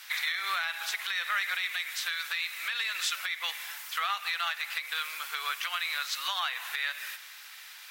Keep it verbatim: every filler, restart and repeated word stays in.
Thank you, and particularly a very good evening to the millions of people throughout the United Kingdom who are joining us live here